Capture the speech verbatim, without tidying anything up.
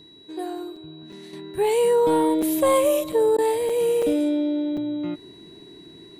Pray you won't fade away.